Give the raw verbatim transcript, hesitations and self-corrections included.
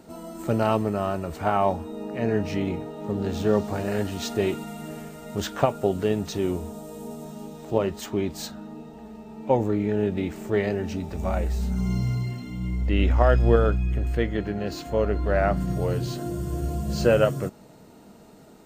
phenomenon of how energy from the zero point energy state was coupled into Floyd Sweet's over Unity free energy device. The hardware configured in this photograph was set up in